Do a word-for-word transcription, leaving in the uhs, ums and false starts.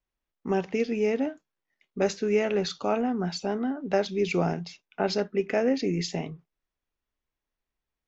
Martí Riera va estudiar a l'Escola Massana d'Arts Visuals, Arts Aplicades i Disseny.